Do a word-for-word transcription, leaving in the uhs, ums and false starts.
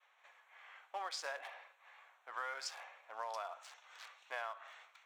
One more set of rows and roll outs. Now,